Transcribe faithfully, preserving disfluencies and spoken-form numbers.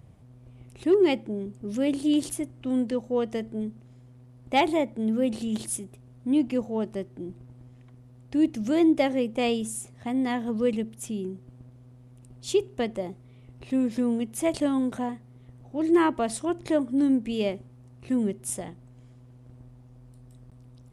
Лүнгэдэн вэлилсэд дундыхуудадэн даладэн вэлилсэд нүгихуудадэн Тут вэндари дайс ханнара вэлэптийн Шитбада лүлүнгэтсалуунга рулнаапа сутлунгнумбия лүнгэтса